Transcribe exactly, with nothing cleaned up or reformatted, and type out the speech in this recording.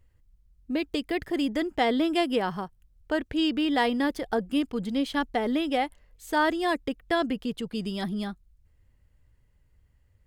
में टिकट खरीदन पैह्लें गै गेआ हा पर फ्ही बी लाइना च अग्गें पुज्जने शा पैह्लें गै सारियां टिकटां बिकी चुकी दियां हियां।